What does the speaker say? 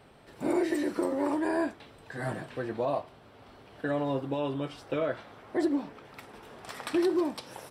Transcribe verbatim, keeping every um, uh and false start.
Oh, this is Corona. Corona. Where's your ball? Corona loves the ball as much as Thor. Where's the ball? Where's the ball?